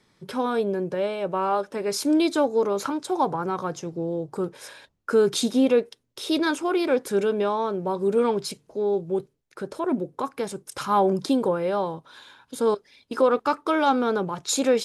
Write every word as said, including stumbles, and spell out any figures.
켜 있는데 막 되게 심리적으로 상처가 많아가지고 그, 그 기기를 키는 소리를 들으면 막 으르렁 짖고 못, 그 털을 못 깎게 해서 다 엉킨 거예요. 그래서 이거를 깎으려면 마취를